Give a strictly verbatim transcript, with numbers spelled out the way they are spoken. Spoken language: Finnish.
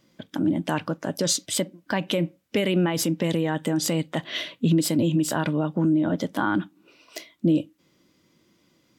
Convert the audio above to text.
Kunnioittaminen tarkoittaa, että jos se kaikkein perimmäisin periaate on se, että ihmisen ihmisarvoa kunnioitetaan, niin